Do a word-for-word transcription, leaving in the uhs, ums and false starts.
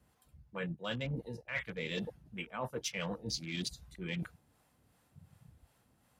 When blending is activated, the alpha channel is used to increase.